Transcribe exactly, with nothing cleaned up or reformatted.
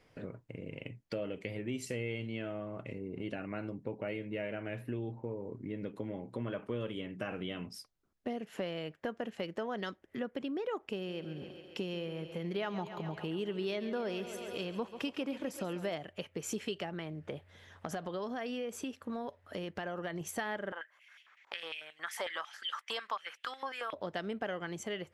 eh, todo lo que es el diseño, eh, ir armando un poco ahí un diagrama de flujo, viendo cómo, cómo la puedo orientar, digamos. Perfecto, perfecto. Bueno, lo primero que, que tendríamos como que ir viendo es eh, vos qué querés resolver específicamente. O sea, porque vos ahí decís como eh, para organizar, eh, no sé, los, los tiempos de estudio o también para organizar el estudio